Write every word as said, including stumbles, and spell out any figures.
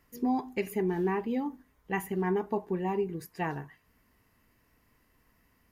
Asimismo, el semanario "La Semana Popular Ilustrada".